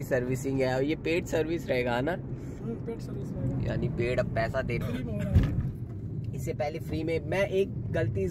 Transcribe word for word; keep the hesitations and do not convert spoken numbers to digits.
Servicing है और ये पेड सर्विस रहेगा ना, पेड सर्विस रहेगा, यानी पेड अब पैसा दे रहे हैं। इससे पहले फ्री में मैं एक गलती